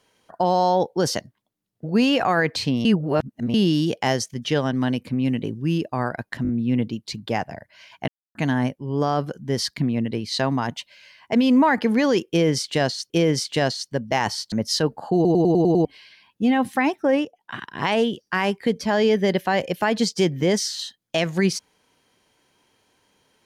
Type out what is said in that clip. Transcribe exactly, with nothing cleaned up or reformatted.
all, listen, we are a team. Me, as the Jill on Money community, we are a community together. And Mark and I love this community so much. I mean, Mark, it really is just is just the best. It's so cool. You know, frankly, I I could tell you that if I if I just did this every